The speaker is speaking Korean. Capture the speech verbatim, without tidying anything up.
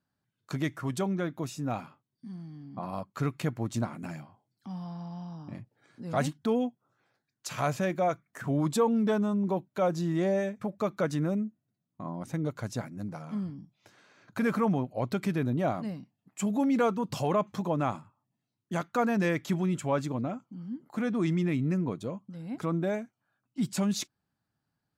그게 교정될 것이나 음. 아, 그렇게 보지는 않아요. 아, 네. 네. 아직도 자세가 교정되는 것까지의 효과까지는 어, 생각하지 않는다. 음. 근데 그럼 뭐 어떻게 되느냐? 네. 조금이라도 덜 아프거나 약간의 내 기분이 좋아지거나 음. 그래도 의미는 있는 거죠. 네. 그런데 이천십